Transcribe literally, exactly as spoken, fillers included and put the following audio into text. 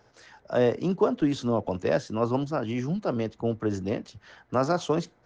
É, enquanto isso não acontece, nós vamos agir juntamente com o presidente nas ações